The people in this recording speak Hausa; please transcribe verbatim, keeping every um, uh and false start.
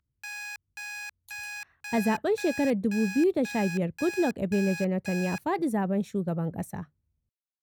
A zaɓen shekarar dubu biyu da sha biyar, Goodluck Ebele Jonathan ya faɗi zaɓen shugaban ƙasa.